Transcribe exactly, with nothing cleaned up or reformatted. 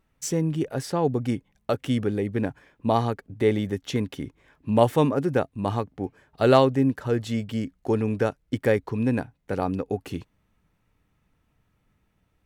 ꯁꯦꯟꯒꯤ ꯑꯁꯥꯎꯕꯒꯤ ꯑꯀꯤꯕ ꯂꯩꯕꯅ ꯃꯍꯥꯛ ꯗꯦꯜꯂꯤꯗ ꯆꯦꯟꯈꯤ꯫ ꯃꯐꯝ ꯑꯗꯨꯗ ꯃꯍꯥꯛꯄꯨ ꯑꯂꯥꯎꯗꯤꯟ ꯈꯜꯖꯤꯒꯤ ꯀꯣꯅꯨꯡꯗ ꯏꯀꯥꯏ ꯈꯨꯝꯅꯅ ꯇꯔꯥꯝꯅ ꯑꯣꯛꯈꯤ꯫